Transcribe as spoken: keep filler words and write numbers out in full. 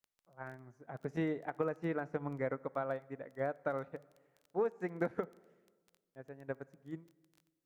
Langsung, aku sih, aku lah sih langsung menggaruk kepala yang tidak gatal ya. Pusing tuh. Biasanya dapat segini.